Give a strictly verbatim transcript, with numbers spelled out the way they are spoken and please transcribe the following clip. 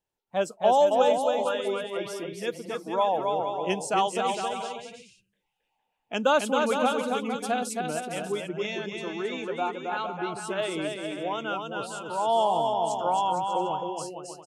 has always played a significant role in salvation. And thus, when we come to the New Testament and we begin to read about how to be saved, one of the strong, strong points